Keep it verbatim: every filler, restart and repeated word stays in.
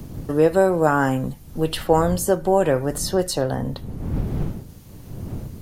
the river Rhine, which forms the border with Switzerland.